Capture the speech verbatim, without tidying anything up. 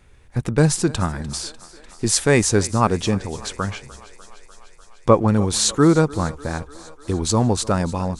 At the best of times, his face has not a gentle expression. But when it was screwed up like that, it was almost diabolical.